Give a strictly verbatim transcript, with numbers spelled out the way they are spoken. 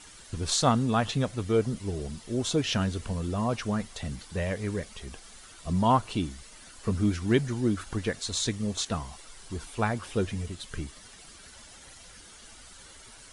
for the sun lighting up the verdant lawn also shines upon a large white tent there erected, a marquee from whose ribbed roof projects a signal staff, with flag floating at its peak.